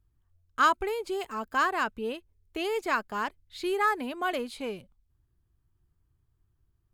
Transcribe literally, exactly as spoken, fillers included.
આપણે જે આકાર આપીએ તે જ આકાર શીરાને મળે છે.